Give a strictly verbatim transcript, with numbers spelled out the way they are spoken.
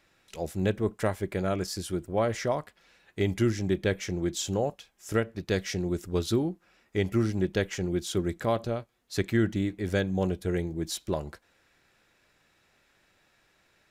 of network traffic analysis with Wireshark, intrusion detection with Snort, threat detection with Wazoo, intrusion detection with Suricata, security event monitoring with Splunk.